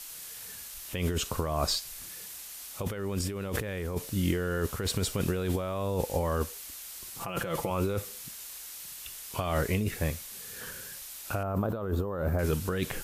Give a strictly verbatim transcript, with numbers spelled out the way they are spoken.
Fingers crossed. Hope everyone's doing okay. Hope your Christmas went really well, or Hanukkah or Kwanzaa, or anything. Uh, my daughter Zora has a break